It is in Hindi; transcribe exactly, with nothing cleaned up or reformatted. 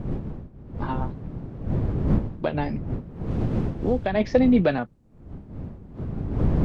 हाँ, बनाने वो कनेक्शन ही नहीं बना